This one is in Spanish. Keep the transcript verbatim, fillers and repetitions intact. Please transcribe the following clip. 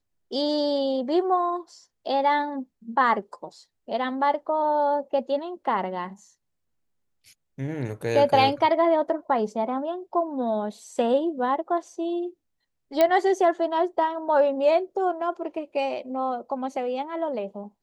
y vimos, eran barcos, eran barcos que tienen cargas, Mm, ok, que ok, traen ok. cargas de otros países. Eran bien como seis barcos así. Yo no sé si al final están en movimiento o no, porque es que no, como se veían a lo lejos.